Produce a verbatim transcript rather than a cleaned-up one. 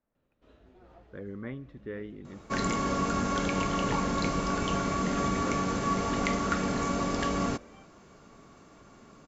They remain today in institutions.